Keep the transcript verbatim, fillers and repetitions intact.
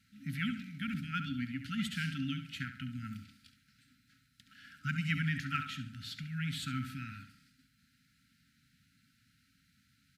If you've got a Bible with you, please turn to Luke chapter one. Let me give an introduction, the story so far.